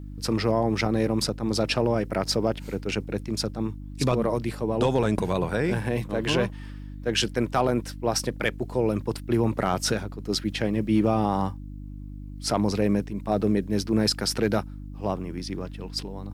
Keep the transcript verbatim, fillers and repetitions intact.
Som Joaom Janeirom sa tam začalo aj pracovať, pretože predtým sa tam iba skôr oddychovalo. Dovolenkovalo, hej? hej uh-huh. takže, takže ten talent vlastne prepukol len pod vplyvom práce, ako to zvyčajne býva a samozrejme tým pádom je dnes Dunajská Streda hlavný vyzývateľ Slovana.